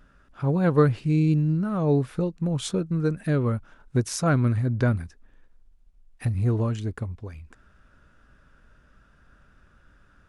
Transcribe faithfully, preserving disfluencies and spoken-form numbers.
However, he now felt more certain than ever that Simon had done it, and he lodged a complaint.